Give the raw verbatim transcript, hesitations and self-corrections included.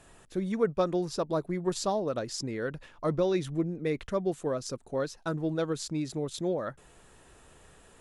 So you would bundle us up like we were solid, I sneered. Our bellies wouldn't make trouble for us, of course, and we'll never sneeze nor snore.